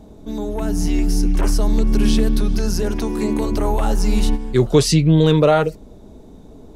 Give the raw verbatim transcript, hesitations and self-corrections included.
Eu consigo me lembrar